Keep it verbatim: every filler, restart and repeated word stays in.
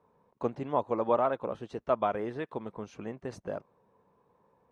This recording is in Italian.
Continuò a collaborare con la società barese come consulente esterno.